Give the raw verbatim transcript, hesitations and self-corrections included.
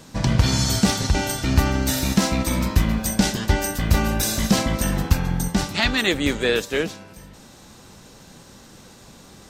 How many of you visitors